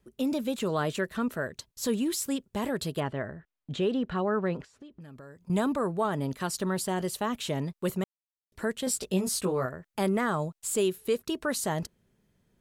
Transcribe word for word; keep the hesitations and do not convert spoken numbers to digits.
individualize your comfort so you sleep better together. J D Power ranks Sleep Number number one in customer satisfaction with purchased in-store. And now, save fifty percent